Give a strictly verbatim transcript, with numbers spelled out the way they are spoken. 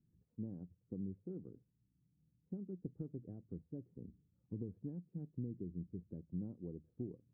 Snap from their servers. Sounds like the perfect app for sexting, although Snapchat's makers insist that's not what it's for.